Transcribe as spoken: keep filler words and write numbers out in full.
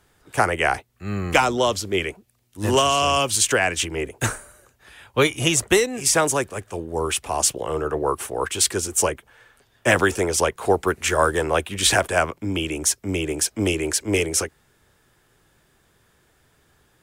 kind of guy. Mm. Guy loves a meeting. Loves a strategy meeting. Well, he's been... He sounds like like the worst possible owner to work for, just because it's like everything is like corporate jargon. Like you just have to have meetings, meetings, meetings, meetings. Like,